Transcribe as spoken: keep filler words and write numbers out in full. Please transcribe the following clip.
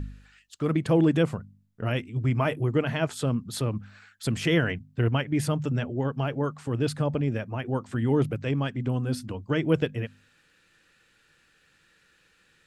it's going to be totally different, right? We might, we're going to have some, some, some sharing. There might be something that work, might work for this company that might work for yours, but they might be doing this and doing great with it. And it